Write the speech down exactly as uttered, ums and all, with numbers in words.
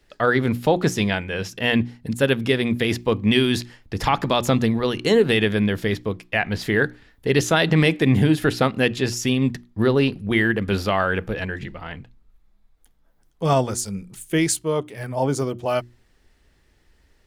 are even focusing on this. And instead of giving Facebook news to talk about something really innovative in their Facebook atmosphere, they decided to make the news for something that just seemed really weird and bizarre to put energy behind. Well, listen, Facebook and all these other platforms